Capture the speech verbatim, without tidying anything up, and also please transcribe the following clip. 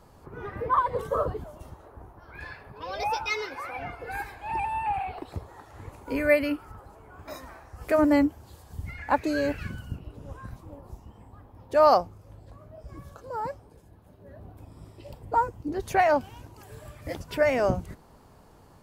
Not the foot. I want to sit down on this one. Are you ready? Go on then. After you. Joel. Come on. Come on, the trail. It's trail.